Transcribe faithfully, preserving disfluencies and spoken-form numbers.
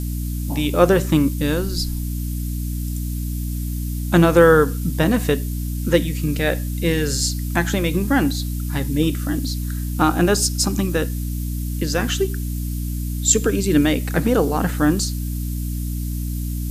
The other thing is, another benefit that you can get is actually making friends. I've made friends. Uh, and that's something that is actually super easy to make. I've made a lot of friends